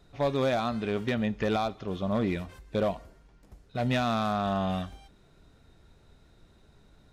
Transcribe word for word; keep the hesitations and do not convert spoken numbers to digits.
La foto è Andre, ovviamente l'altro sono io, però la mia